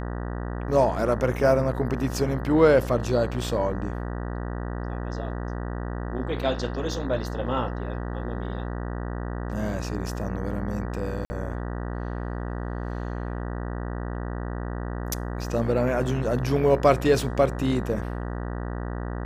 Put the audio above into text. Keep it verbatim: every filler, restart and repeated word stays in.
No, era per creare una competizione in più e far girare più soldi. Eh, esatto. Comunque i calciatori sono belli stremati, eh. Mamma mia. Eh, sì, li stanno veramente... Stanno veramente... Aggiung- aggiungono partite su partite.